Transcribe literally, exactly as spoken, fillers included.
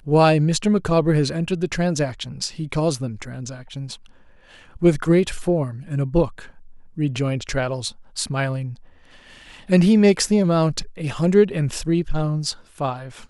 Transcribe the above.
Why, Mister Micawber has entered the transactions, he calls them transactions, with great form in a book, rejoined Traddles, smiling, and he makes the amount a hundred and three pounds five.